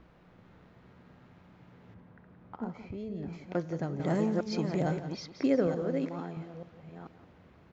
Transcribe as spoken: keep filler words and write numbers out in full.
афина поздравляю тебя с первого мая